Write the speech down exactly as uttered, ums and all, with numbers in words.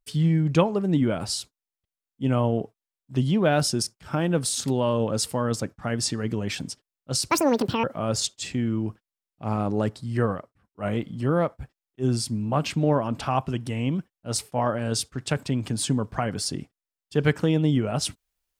if you don't live in the U S, you know, the U S is kind of slow as far as like privacy regulations, especially when we compare us to uh, like Europe, right? Europe is much more on top of the game as far as protecting consumer privacy. Typically in the U S,